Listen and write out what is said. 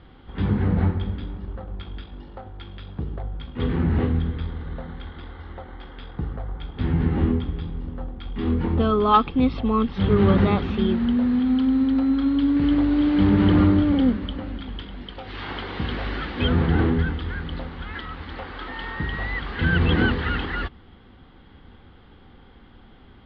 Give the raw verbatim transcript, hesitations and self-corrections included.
The Loch Ness Monster was at sea.